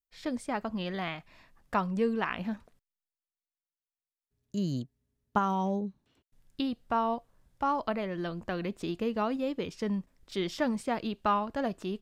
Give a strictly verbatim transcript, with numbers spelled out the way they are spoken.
剩下có nghĩa là còn dư lại ha. 一包 一包 bao ở đây là lượng từ để chỉ cái gói giấy vệ sinh. Chỉ剩下一包tức là chỉ